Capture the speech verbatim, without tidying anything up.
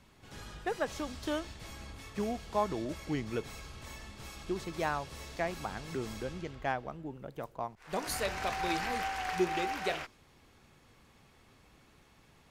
rất là sung sướng. Chúa có đủ quyền lực. Chúa sẽ giao cái bản đường đến danh ca quán quân đó cho con. Đón xem tập mười hai, đường đến danh